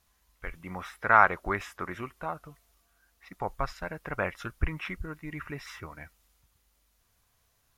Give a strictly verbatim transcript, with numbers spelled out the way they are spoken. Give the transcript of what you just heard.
Per dimostrare questo risultato si può passare attraverso il principio di riflessione.